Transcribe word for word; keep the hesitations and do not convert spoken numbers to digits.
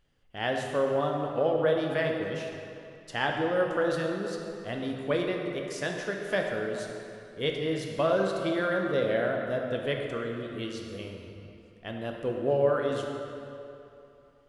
As for one already vanquished, tabular prisons and equated eccentric fetters, it is buzzed here and there that the victory is vain, and that the war is